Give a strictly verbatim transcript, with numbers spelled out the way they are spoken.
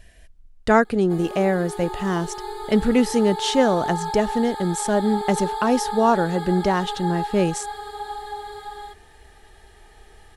darkening the air as they passed, and producing a chill as definite and sudden as if ice water had been dashed in my face.